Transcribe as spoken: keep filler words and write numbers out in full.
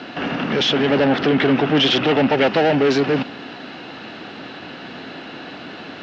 Jeszcze nie wiadomo, w którym kierunku pójdzie, czy drogą powiatową, bo jest jeden